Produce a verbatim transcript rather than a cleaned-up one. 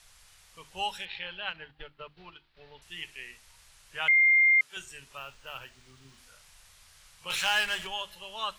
كوخي خيلان الجردبول البوليطيقي في غزل بعدها جلولوزة بخاينة جوات روات